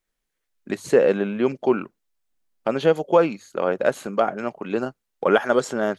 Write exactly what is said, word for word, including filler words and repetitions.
للسائل اليوم كله. فانا شايفه كويس لو هيتقسم بقى علينا كلنا، ولا احنا بس اللي